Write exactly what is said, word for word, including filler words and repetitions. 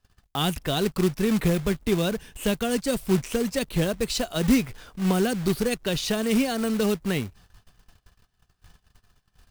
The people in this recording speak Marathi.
आजकाल कृत्रिम खेळपट्टीवर सकाळच्या फुटसलच्या खेळापेक्षा अधिक मला दुसऱ्या कशानेही आनंद होत नाही.